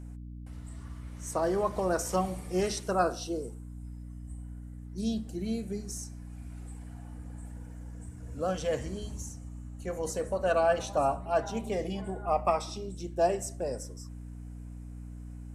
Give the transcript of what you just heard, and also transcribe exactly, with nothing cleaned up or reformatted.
Saiu a coleção Extra G. Incríveis lingeries que você poderá estar adquirindo a partir de dez peças.